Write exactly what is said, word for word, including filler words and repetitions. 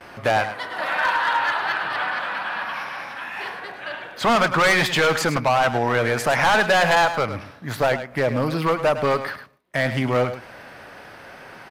that. It's one of the greatest jokes in the Bible, really. It's like, how did that happen? It's like, yeah, Moses wrote that book, and he wrote